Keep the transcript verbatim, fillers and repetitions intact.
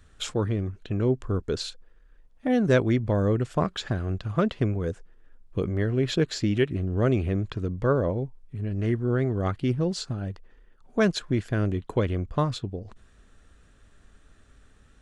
for him to no purpose, and that we borrowed a foxhound to hunt him with, but merely succeeded in running him to the burrow in a neighboring rocky hillside, whence we found it quite impossible